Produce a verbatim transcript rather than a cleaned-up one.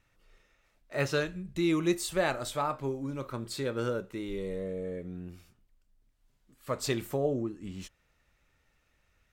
Altså, det er jo lidt svært at svare på, uden at komme til at, hvad hedder det, øh, fortælle forud i historien.